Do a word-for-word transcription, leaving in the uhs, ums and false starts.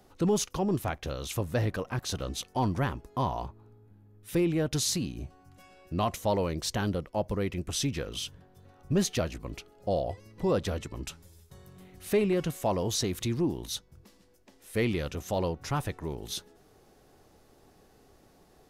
The most common factors for vehicle accidents on ramp are failure to see, not following standard operating procedures, misjudgment or poor judgment, failure to follow safety rules, failure to follow traffic rules.